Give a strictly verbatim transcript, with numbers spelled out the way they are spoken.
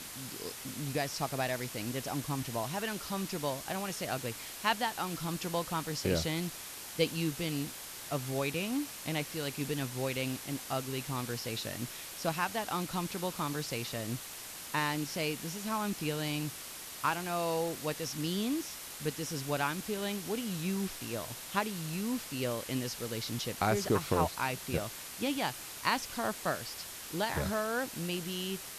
you guys talk about everything that's uncomfortable. Have an uncomfortable, I don't want to say ugly, have that uncomfortable conversation yeah. that you've been avoiding, and I feel like you've been avoiding an ugly conversation. So have that uncomfortable conversation and say, this is how I'm feeling. I don't know what this means, but this is what I'm feeling. What do you feel? How do you feel in this relationship? Ask Here's her how first. I feel. Yeah, yeah. yeah. Ask her first. Let yeah. her maybe